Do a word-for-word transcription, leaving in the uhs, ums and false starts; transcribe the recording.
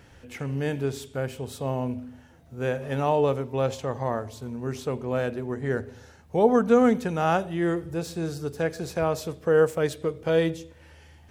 Tremendous special song that, and all of it blessed our hearts, and we're so glad that we're here. What we're doing tonight, you're, this is the Texas House of Prayer Facebook page.